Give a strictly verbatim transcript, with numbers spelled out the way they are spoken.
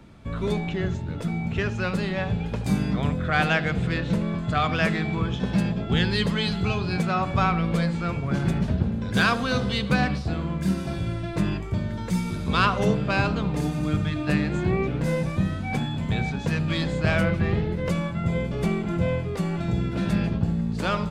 Cool kiss, the kiss of the air. Gonna cry like a fish, talk like a bush. When the breeze blows us off out away somewhere. And I will be back soon. With my old pal the moon, we'll be dancing to Mississippi Serenade.